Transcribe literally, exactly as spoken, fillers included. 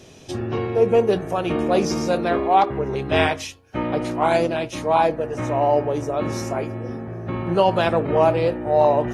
They've ended in funny places and they're awkwardly matched. I try and I try, but it's always unsightly. No matter what, it all